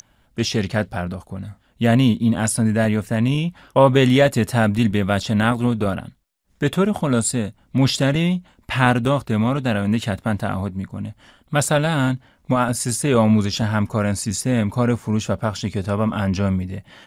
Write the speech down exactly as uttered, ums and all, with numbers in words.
به شرکت پرداخت کنه. یعنی این اسناد دریافتنی قابلیت تبدیل به وجه نقد رو دارن. به طور خلاصه مشتری پرداخت ما رو در آینده کتباً تعهد میکنه. مثلا مؤسسه آموزش همکاران سیستم کار فروش و پخش کتابم انجام میده